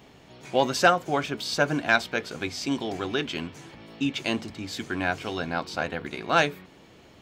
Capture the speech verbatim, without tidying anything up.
While the South worships seven aspects of a single religion, each entity supernatural and outside everyday life,